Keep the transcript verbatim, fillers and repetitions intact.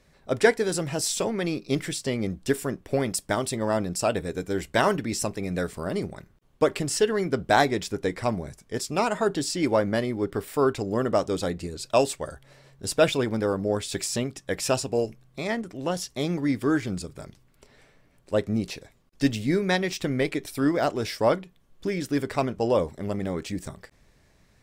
Objectivism has so many interesting and different points bouncing around inside of it that there's bound to be something in there for anyone. But considering the baggage that they come with, it's not hard to see why many would prefer to learn about those ideas elsewhere, especially when there are more succinct, accessible, and less angry versions of them. Like Nietzsche. Did you manage to make it through Atlas Shrugged? Please leave a comment below and let me know what you think.